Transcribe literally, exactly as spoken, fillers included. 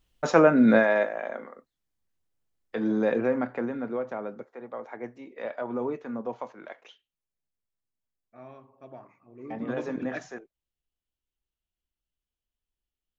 مثلا آه، ال- زي ما اتكلمنا دلوقتي على البكتيريا بقى والحاجات دي، آه، أولوية النظافة في الأكل. اه طبعا، اولويه يعني النظافه لازم في الاكل. نغسل